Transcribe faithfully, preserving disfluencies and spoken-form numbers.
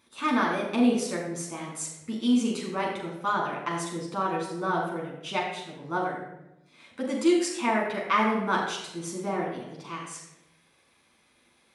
cannot in any circumstance be easy to write to a father as to his daughter's love for an objectionable lover. But the Duke's character added much to the severity of the task.